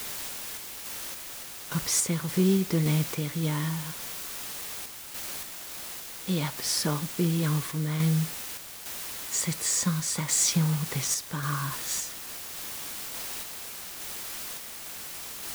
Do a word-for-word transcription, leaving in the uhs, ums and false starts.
Observez de l'intérieur et absorbez en vous-même cette sensation d'espace.